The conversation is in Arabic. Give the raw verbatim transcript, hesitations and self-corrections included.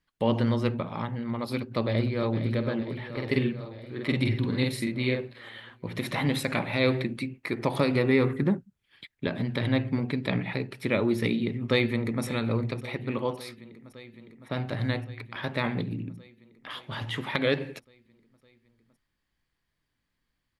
بغض النظر بقى عن المناظر الطبيعية والجبل والحاجات اللي بتدي هدوء نفسي دي، وبتفتح نفسك على الحياة وبتديك طاقة إيجابية وكده. لا، أنت هناك ممكن تعمل حاجات كتيرة أوي زي الدايفنج مثلا لو أنت بتحب الغطس. فأنت هناك هتعمل وهتشوف حاجات.